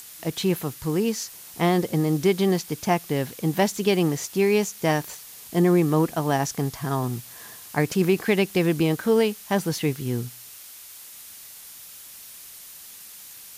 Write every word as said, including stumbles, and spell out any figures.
a chief of police, and an indigenous detective investigating mysterious deaths in a remote Alaskan town. Our T V critic David Bianculli has this review.